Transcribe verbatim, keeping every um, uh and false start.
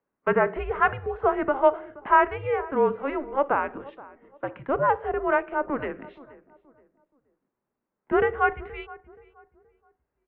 و در طی همین مصاحبه ها پرده ای از رازهای اونها برداشت و کتاب اثر مرکب رو نوشت. دورن هاردی توی